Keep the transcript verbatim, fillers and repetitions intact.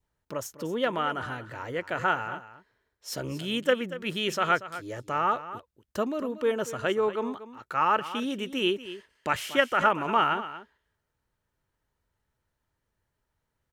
प्रस्तूयमानः गायकः सङ्गीतविद्भिः सह कियता उत्तमरूपेण सहयोगम् अकार्षीदिति पश्यतः मम